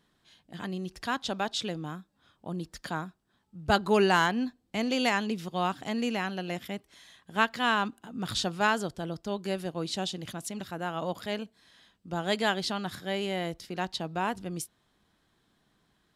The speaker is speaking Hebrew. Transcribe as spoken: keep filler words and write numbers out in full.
אני נתקעת שבת שלמה, או נתקע, בגולן, אין לי לאן לברוח, אין לי לאן ללכת, רק המחשבה הזאת על אותו גבר או אישה שנכנסים לחדר האוכל, ברגע הראשון אחרי uh, תפילת שבת, ומס...